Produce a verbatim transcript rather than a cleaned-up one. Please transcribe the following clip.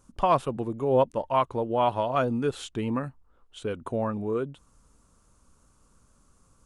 possible to go up the Ocklawaha in this steamer," said Cornwood.